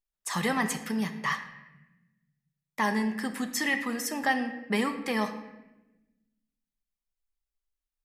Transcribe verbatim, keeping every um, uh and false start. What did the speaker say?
저렴한 제품이었다. 나는 그 부츠를 본 순간 매혹되어